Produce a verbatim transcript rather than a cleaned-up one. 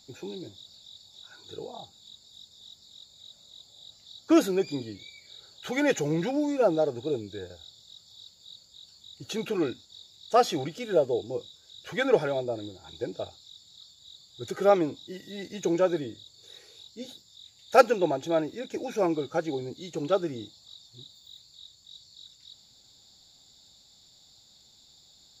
숨으면 안 들어와. 그래서 느낀 게 초기에 종주국이라는 나라도 그랬는데 이 진토를 다시 우리끼리라도 뭐 초견으로 활용한다는 건 안 된다. 어떻게 하면 이, 이, 이 종자들이 이 단점도 많지만 이렇게 우수한 걸 가지고 있는 이 종자들이